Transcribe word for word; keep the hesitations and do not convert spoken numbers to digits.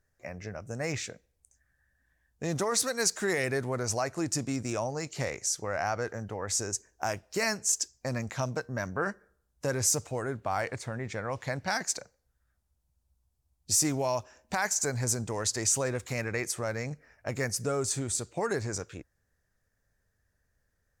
engine of the nation. The endorsement has created what is likely to be the only case where Abbott endorses against an incumbent member that is supported by Attorney General Ken Paxton. You see, while Paxton has endorsed a slate of candidates running against those who supported his appeal,